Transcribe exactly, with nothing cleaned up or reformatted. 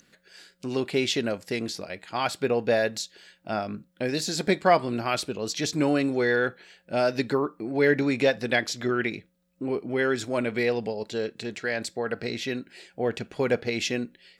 the location of things like hospital beds. Um, this is a big problem in hospitals, just knowing where uh, the where do we get the next Gertie? Where is one available to, to transport a patient or to put a patient